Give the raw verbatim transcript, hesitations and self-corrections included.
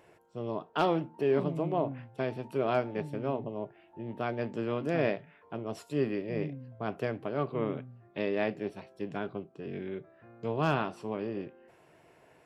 その、会うっていうことも大切ではあるんですけど、このインターネット上で、あの、スピーディーに、まあ、テンポよく、えー、やり取りさせていただくっていうのは、すごい、